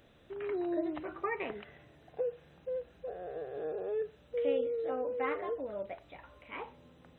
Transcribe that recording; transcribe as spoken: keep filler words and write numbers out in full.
Because it's recording. Okay, so back up a little bit, Joe, okay?